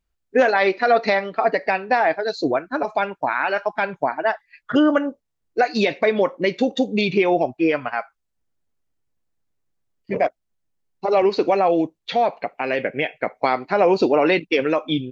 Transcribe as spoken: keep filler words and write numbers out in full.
เพื่ออะไรถ้าเราแทงเขาอาจจะกันได้เขาจะสวนถ้าเราฟันขวาแล้วเขากันขวาได้คือมันละเอียดไปหมดในทุกๆดีเทลของเกมอะครับคือแบบถ้าเรารู้สึกว่าเราชอบกับอะไรแบบเนี้ยกับความถ้าเรารู้สึกว่าเราเล่นเกมแล้วเราอิน